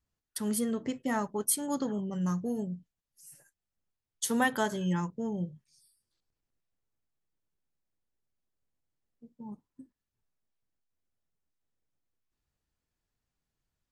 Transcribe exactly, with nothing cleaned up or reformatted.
정신도 피폐하고 친구도 못 만나고 주말까지 일하고 그리고